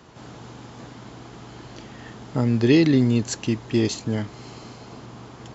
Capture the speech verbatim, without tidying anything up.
андрей леницкий песня